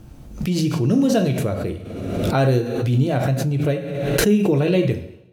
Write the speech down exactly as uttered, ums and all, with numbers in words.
बिजिखौनो मोजाङै थुवाखै आरो बिनि आखान्थिनिफ्राय थै गलायलायदों।